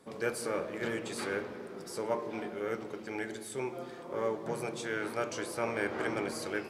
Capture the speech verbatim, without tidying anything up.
Деца, играючи се sa ovakvom edukativnom igricom, upoznaće značaj same primarne selekcije.